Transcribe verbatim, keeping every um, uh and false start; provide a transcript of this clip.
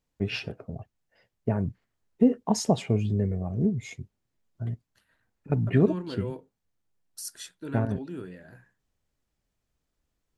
Bu iş yapıyorlar. Yani ve asla söz dinlemiyorlar biliyor musun? Hani ya Abi diyorum normal ki o sıkışık dönemde yani oluyor ya.